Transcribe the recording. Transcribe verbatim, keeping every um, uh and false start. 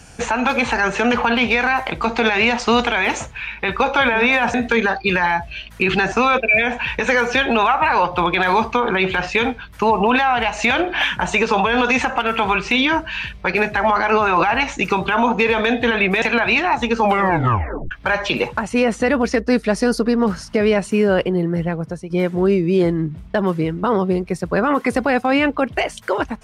pensando que esa canción de Juan Luis Guerra, El costo de la vida sube otra vez, el costo de la vida acento y la y la y la sube otra vez, esa canción no va para agosto, porque en agosto la inflación tuvo nula variación, así que son buenas noticias para nuestros bolsillos, para quienes estamos a cargo de hogares y compramos diariamente el alimento en la vida, así que son buenas noticias para Chile. Así es, cero por ciento de inflación supimos que había sido en el mes de agosto, así que muy bien, estamos bien, vamos bien, que se puede, vamos que se puede. Fabián Cortés, ¿cómo estás?